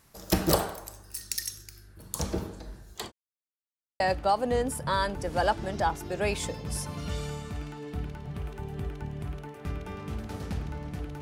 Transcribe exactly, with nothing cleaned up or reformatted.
Their governance and development aspirations.